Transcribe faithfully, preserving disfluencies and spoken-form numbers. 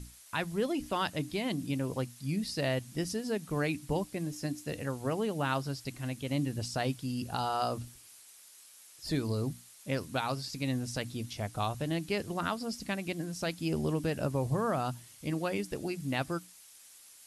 I really thought, again, you know, like you said, this is a great book in the sense that it really allows us to kind of get into the psyche of Sulu. It allows us to get into the psyche of Chekhov, and it get, allows us to kind of get into the psyche a little bit of Uhura in ways that we've never